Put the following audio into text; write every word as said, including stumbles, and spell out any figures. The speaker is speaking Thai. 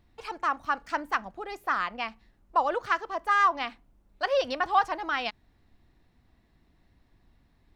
ไม่ทำตามความคำสั่งของผู้โดยสารไงบอกว่าลูกค้าคือพระเจ้าไงแล้วที่อย่างนี้มาโทษฉันทำไมอ่ะ